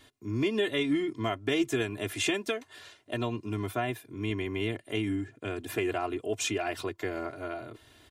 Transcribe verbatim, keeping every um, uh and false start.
minder E U, maar beter en efficiënter. En dan nummer vijf, meer, meer, meer. E U, uh, de federale optie eigenlijk... Uh, uh,